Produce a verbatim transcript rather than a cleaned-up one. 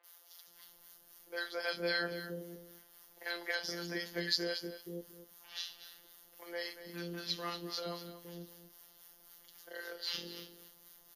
There's a head there, and I'm guessing they fixed it when they did this run, so there it is.